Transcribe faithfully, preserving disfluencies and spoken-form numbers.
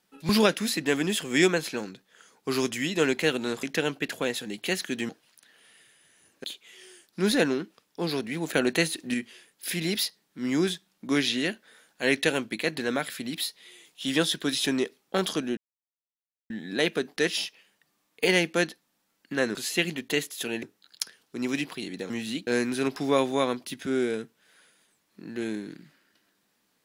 Bonjour à tous et bienvenue sur The Yeoman's Land. Aujourd'hui, dans le cadre de notre lecteur M P trois sur les casques du nous allons aujourd'hui vous faire le test du Philips Muse Gojir, un lecteur M P quatre de la marque Philips qui vient se positionner entre l'iPod Touch et l'iPod Nano. Une série de tests sur les au niveau du prix évidemment. Musique, euh, nous allons pouvoir voir un petit peu euh, le